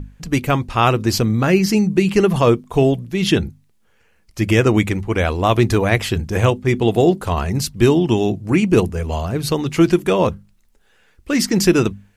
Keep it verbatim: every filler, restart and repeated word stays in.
to become part of this amazing beacon of hope called Vision. Together we can put our love into action to help people of all kinds build or rebuild their lives on the truth of God. Please consider the